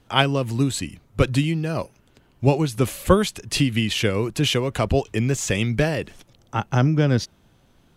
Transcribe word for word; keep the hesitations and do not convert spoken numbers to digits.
I Love Lucy. But do you know what was the first T V show to show a couple in the same bed? I- I'm going to